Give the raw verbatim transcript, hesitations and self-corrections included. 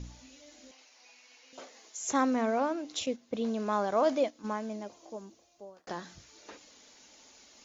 Саморончик принимал роды мамина компота.